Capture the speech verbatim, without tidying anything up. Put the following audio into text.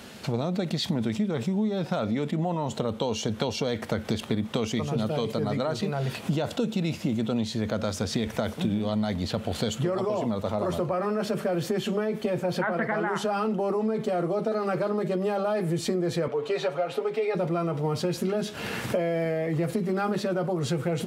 Τα πιθανότητα και η συμμετοχή του αρχηγού η ΕΘΑ, διότι μόνο ο στρατός σε τόσο έκτακτες περιπτώσεις έχει δυνατότητα να δράσει. Γι' αυτό κηρύχθηκε και τον ΙΣΙ σε κατάσταση εκτάκτου ανάγκης από χθες του από σήμερα τα χαράματα. Προς το παρόν να σε ευχαριστήσουμε και θα σε παρακαλούσα αν μπορούμε και αργότερα να κάνουμε και μια live σύνδεση από εκεί. Σε ευχαριστούμε και για τα πλάνα που μας έστειλες ε, για αυτή την άμεση ανταπόκριση.